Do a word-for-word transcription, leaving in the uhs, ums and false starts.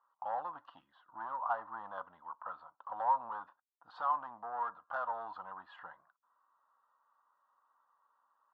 All of the keys, real ivory and ebony, were present, along with the sounding board, the pedals, and every string.